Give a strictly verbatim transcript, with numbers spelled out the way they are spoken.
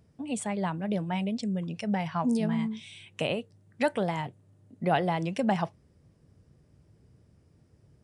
hay sai lầm nó đều mang đến cho mình những cái bài học yeah. mà kể rất là gọi là những cái bài học